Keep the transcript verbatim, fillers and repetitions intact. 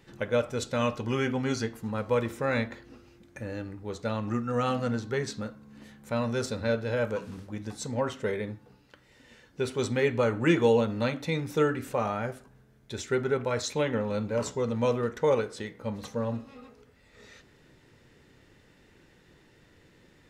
I got this down at the Blue Eagle Music from my buddy Frank, and was down rooting around in his basement. Found this and had to have it, and we did some horse trading. This was made by Regal in nineteen thirty-five, distributed by Slingerland. That's where the Mother of Toilet Seat comes from.